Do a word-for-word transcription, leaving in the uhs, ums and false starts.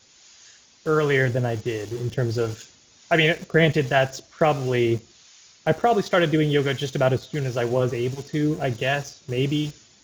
earlier than I did in terms of, I mean, granted, that's probably, I probably started doing yoga just about as soon as I was able to, I guess, maybe.